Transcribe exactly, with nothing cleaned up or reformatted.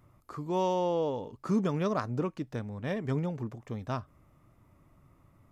그거 그 명령을 안 들었기 때문에 명령 불복종이다.